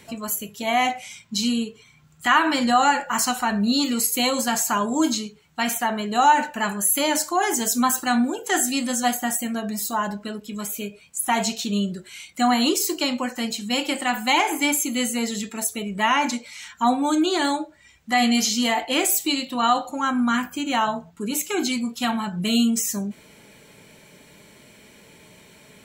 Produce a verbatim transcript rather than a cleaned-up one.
que você quer, de estar melhor a sua família, os seus, a saúde, vai estar melhor para você as coisas, mas para muitas vidas vai estar sendo abençoado pelo que você está adquirindo. Então é isso que é importante ver, que através desse desejo de prosperidade há uma união da energia espiritual com a material. Por isso que eu digo que é uma bênção.